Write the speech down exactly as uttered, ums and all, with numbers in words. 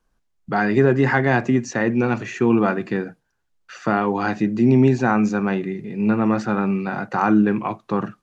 بعد كده دي حاجة هتيجي تساعدني أنا في الشغل بعد كده. ف وهتديني ميزة عن زمايلي إن أنا مثلا أتعلم أكتر.